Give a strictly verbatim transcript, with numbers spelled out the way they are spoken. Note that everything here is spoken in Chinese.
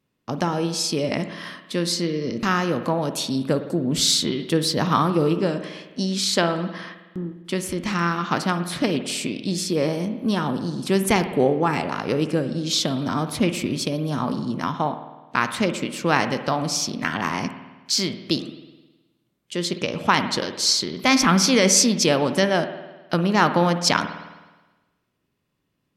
聊到一些，就是他有跟我提一个故事，就是好像有一个医生，嗯，就是他好像萃取一些尿液，就是在国外啦，有一个医生，然后萃取一些尿液，然后把萃取出来的东西拿来治病，就是给患者吃。但详细的细节我真的，呃，米娅跟我讲。